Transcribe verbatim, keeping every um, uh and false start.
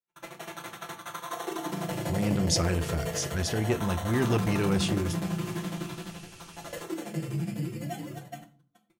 Random side effects. I started getting like weird libido issues.